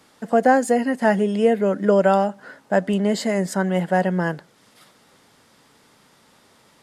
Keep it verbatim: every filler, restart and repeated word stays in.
استفاده از ذهن تحلیلی لورا و بینش انسان محور من